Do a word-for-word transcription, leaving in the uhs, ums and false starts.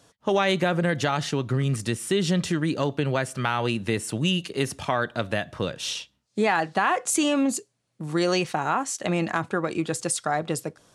Hawaii Governor Joshua Green's decision to reopen West Maui this week is part of that push. Yeah, that seems really fast. I mean, after what you just described as the